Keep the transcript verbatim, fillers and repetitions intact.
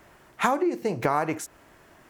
How do you think God